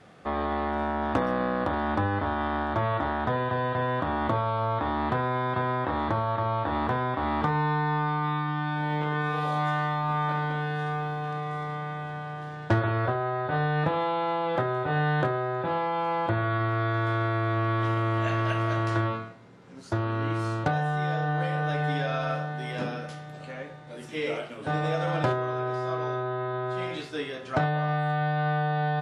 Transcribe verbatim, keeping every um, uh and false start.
The other one is more like a subtle, changes the uh, drop off.